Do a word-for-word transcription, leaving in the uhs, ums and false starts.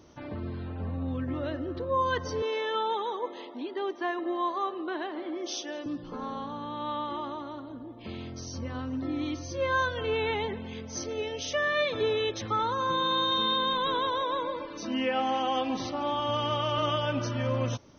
无论多久，你都在我们身旁，相依相恋，情深意长。江山就是